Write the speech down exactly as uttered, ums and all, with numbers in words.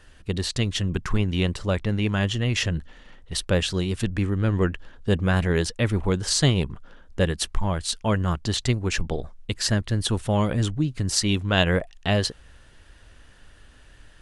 a distinction between the intellect and the imagination, especially if it be remembered that matter is everywhere the same, that its parts are not distinguishable, except in so far as we conceive matter as